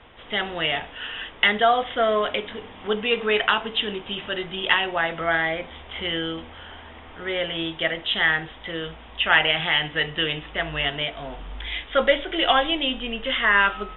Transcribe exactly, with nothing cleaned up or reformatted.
stemware. And also, it would be a great opportunity for the D I Y brides to really get a chance to try their hands at doing stemware on their own. So basically, all you need, you need to have